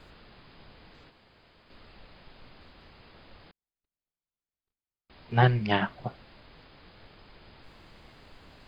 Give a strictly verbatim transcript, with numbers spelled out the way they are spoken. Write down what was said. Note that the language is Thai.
นั่นไง